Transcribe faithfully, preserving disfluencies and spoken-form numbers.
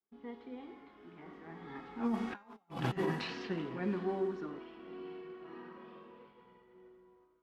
thirty-eight? Yes, around that. Oh, I want to see. When the war was on.